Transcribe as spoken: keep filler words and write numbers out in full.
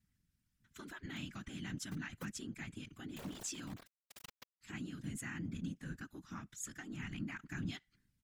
Phương pháp này có thể làm chậm lại quá trình cải thiện quan hệ Mỹ-Triều, khá nhiều thời gian để đi tới các cuộc họp giữa các nhà lãnh đạo cao nhất.